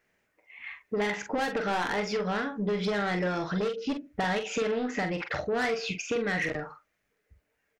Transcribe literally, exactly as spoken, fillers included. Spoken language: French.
La Squadra Azzurra devient alors l'équipe par excellence avec trois succès majeurs.